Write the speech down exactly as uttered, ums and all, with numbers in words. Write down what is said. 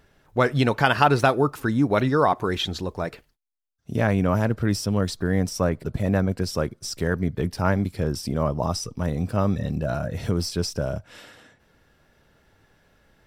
What, you know, kind of how does that work for you? What do your operations look like? Yeah, you know, I had a pretty similar experience. Like the pandemic just like scared me big time because, you know, I lost my income and uh, it was just, uh,